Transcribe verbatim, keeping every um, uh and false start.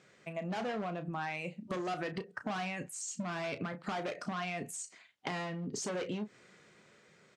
Another one of my beloved clients, my my private clients, and so that you